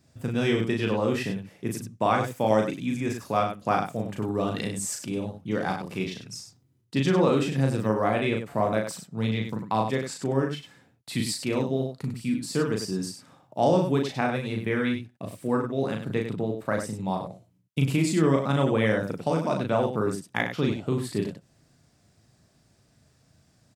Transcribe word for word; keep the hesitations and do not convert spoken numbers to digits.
familiar with DigitalOcean, it's by far the easiest cloud platform to run and scale your applications. DigitalOcean has a variety of products ranging from object storage to scalable compute services, all of which having a very affordable and predictable pricing model. In case you are unaware, the Polyglot developers actually hosted